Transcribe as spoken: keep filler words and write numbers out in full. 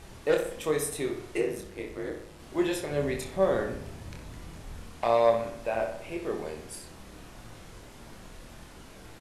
if choice two is paper, we're just going to return um, that paper wins.